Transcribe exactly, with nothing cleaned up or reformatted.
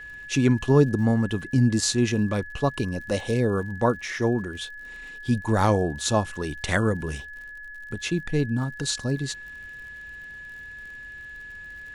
She employed the moment of indecision by plucking at the hair of Bart's shoulders. He growled softly, terribly, but she paid not the slightest